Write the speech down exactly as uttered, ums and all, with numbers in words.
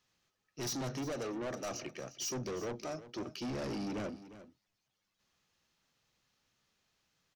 És nativa del nord d'Àfrica, sud d'Europa, Turquia i Iran.